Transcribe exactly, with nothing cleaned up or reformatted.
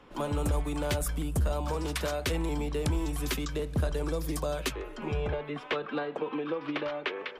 Man, no, no, we not speak, cause money talk. Enemy, them easy, if it dead, cause them love you back. Me in a the spotlight, but me love you, dog.